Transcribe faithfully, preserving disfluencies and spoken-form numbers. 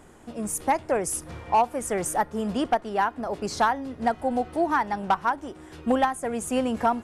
Inspectors, officers at hindi patiyak na opisyal na kumukuha ng bahagi mula sa resealing company